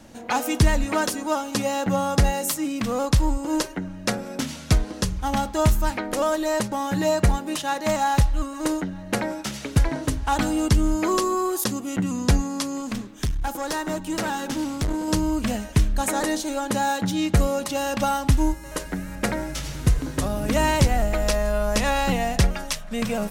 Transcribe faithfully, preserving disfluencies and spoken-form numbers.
I fi tell you what you want, yeah, but merci beaucoup. I want to fight, oh, les pon, les pon, be shade I do. I do you do, Scooby-Doo. I fall I make you my boo, yeah. Cause I dey on that G-Code, yeah, bamboo. Oh, yeah, yeah, oh, yeah, yeah. Me girl